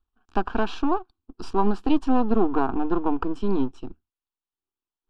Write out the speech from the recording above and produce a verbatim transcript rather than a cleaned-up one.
Так хорошо, словно встретила друга на другом континенте.